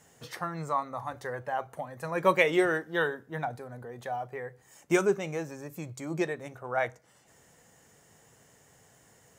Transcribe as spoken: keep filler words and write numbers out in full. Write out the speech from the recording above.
turns on the hunter at that point, and like, okay, you're you're you're not doing a great job here. The other thing is, is if you do get it incorrect,